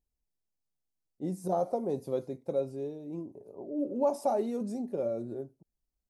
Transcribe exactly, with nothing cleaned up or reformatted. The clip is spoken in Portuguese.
Exatamente, você vai ter que trazer. em- O, o açaí eu desencano, né?